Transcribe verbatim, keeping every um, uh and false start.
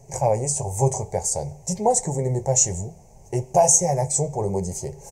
Travaillez sur votre personne. Dites-moi ce que vous n'aimez pas chez vous et passez à l'action pour le modifier.